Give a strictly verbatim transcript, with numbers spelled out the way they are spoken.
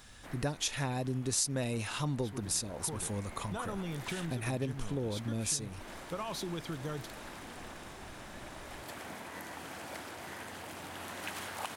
The Dutch had, in dismay, humbled themselves before the conqueror and had implored mercy. But also with regard to